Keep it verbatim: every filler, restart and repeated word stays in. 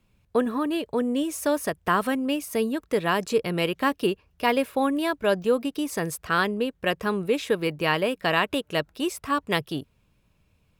उन्होंने उन्नीस सौ सत्तावन में संयुक्त राज्य अमेरिका के कैलिफ़ोर्निया प्रौद्योगिकी संस्थान में प्रथम विश्वविद्यालय कराटे क्लब की स्थापना की।